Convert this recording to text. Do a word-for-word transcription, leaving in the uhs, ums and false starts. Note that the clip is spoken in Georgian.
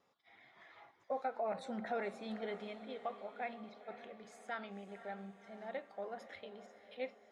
კოკა-კოლას უმთავრესი ინგრედიენტი იყო კოკაინის ფოთლების სამი მილიგრამი მცენარე კოლას თხილის ერთ